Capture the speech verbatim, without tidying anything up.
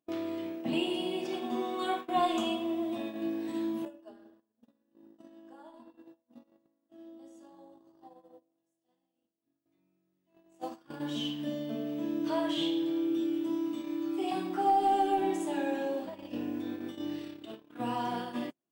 bleeding or praying, forgotten, forgotten is all hope. So hush, hush, the anchors are away. Don't cry.